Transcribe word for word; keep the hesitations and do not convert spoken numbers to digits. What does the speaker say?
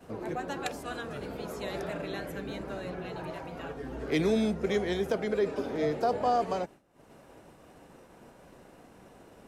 ¿A cuántas personas beneficia este relanzamiento del Pleno Ibirapitá? En, un, en esta primera etapa van a